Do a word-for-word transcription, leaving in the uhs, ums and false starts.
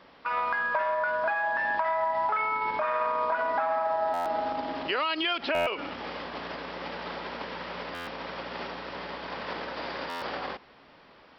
You're on YouTube.